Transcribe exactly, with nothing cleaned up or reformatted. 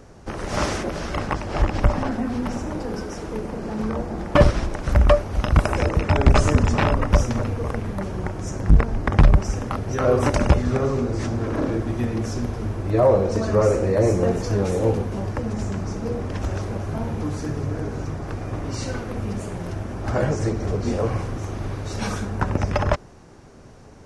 Yellow is it's right at the end when it's nearly over. I don't think it'll be over.